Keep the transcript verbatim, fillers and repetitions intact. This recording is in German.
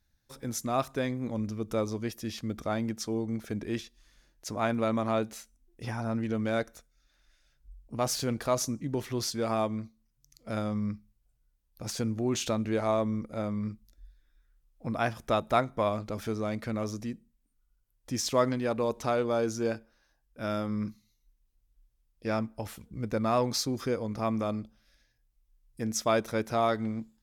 ins Nachdenken und wird da so richtig mit reingezogen, finde ich. Zum einen, weil man halt ja dann wieder merkt, was für einen krassen Überfluss wir haben, ähm, was für einen Wohlstand wir haben ähm, und einfach da dankbar dafür sein können. Also die, die strugglen ja dort teilweise ähm, ja, auf, mit der Nahrungssuche und haben dann in zwei, drei Tagen